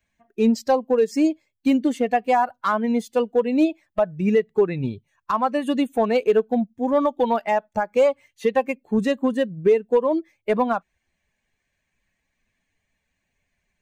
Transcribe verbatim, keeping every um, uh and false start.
Install করেছি কিন্তু সেটাকে আর আনইনস্টল করিনি বা ডিলিট করিনি। আমাদের যদি ফোনে এরকম পুরনো কোনো অ্যাপ থাকে সেটাকে খুঁজে খুঁজে বের করুন এবং